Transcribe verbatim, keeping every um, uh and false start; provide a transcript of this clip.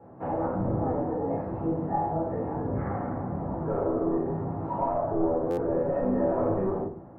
Execute that something. Go taught towards it, and now I do.